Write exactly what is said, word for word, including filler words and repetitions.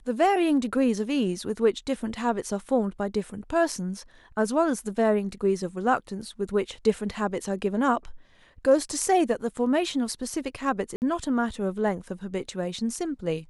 The varying degrees of ease with which different habits are formed by different persons, as well as the varying degrees of reluctance with which different habits are given up, goes to say that the formation of specific habits is not a matter of length of habituation simply.